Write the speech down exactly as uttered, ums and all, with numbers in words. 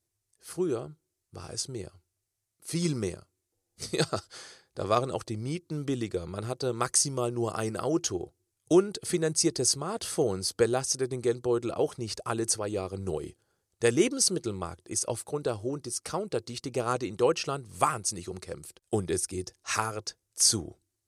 Früher war es mehr. Viel mehr. Ja, da waren auch die Mieten billiger. Man hatte maximal nur ein Auto. Und finanzierte Smartphones belastete den Geldbeutel auch nicht alle zwei Jahre neu. Der Lebensmittelmarkt ist aufgrund der hohen Discounterdichte gerade in Deutschland wahnsinnig umkämpft. Und es geht hart zu.